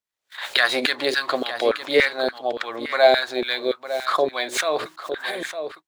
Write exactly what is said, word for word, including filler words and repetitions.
Y así que empiezan como por piernas, como por un brazo y luego como en Saw, como en Saw.